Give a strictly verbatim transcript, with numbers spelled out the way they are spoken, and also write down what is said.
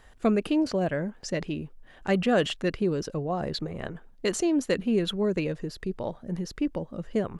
"From the king's letter," said he, "I judged that he was a wise man. It seems that he is worthy of his people, and his people of him.